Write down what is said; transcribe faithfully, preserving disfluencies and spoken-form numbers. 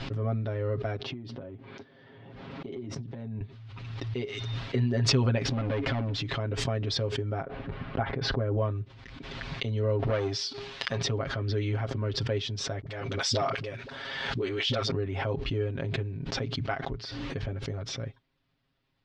of a Monday or a bad Tuesday, it is then it, in, until the next Monday comes, you kind of find yourself in that back at square one in your old ways until that comes, or you have the motivation to say, okay, I'm going to start again, which doesn't really help you and, and can take you backwards, if anything, I'd say.